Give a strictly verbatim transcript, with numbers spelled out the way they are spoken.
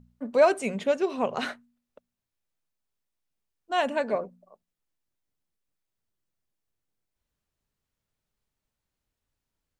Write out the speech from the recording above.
不要警车就好了。那也太搞笑。